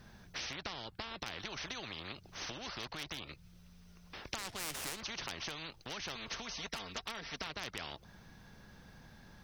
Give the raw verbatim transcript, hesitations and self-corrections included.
实到八百六十六名，符合规定。大会选举产生我省出席党的二十大代表。